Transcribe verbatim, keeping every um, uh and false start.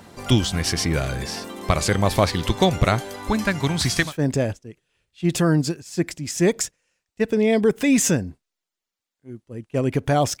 tus necesidades. Para hacer más fácil tu compra, cuentan con un sistema... Fantastic. She turns sixty-six. Tiffany Amber Thiessen, who played Kelly Kapowski